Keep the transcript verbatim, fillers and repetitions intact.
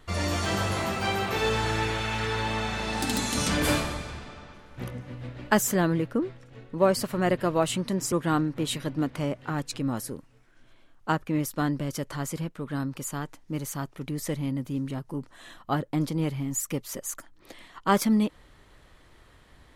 अस्सलाम वालेकुम। Voice of America Washington programme में पेश खिदमत है आज की मौजू। आपके मेज़बान बहजत हाजिर है प्रोग्राम के साथ। मेरे साथ प्रोड्यूसर हैं नदीम याकूब और इंजीनियर हैं स्किप सिस्क। आज हमने